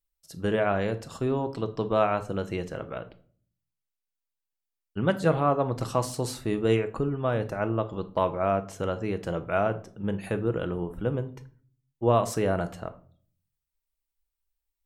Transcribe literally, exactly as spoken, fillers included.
برعاية خيوط للطباعة ثلاثية الأبعاد. المتجر هذا متخصص في بيع كل ما يتعلق بالطابعات ثلاثية الأبعاد من حبر اللي هو فلمنت وصيانتها.